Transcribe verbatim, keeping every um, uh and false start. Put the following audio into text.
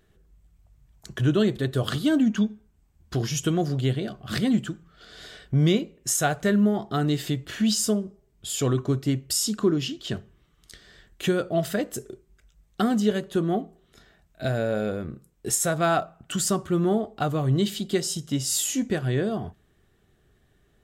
que dedans il n'y a peut-être rien du tout pour justement vous guérir, rien du tout, mais ça a tellement un effet puissant sur le côté psychologique que en fait, indirectement, euh, ça va tout simplement avoir une efficacité supérieure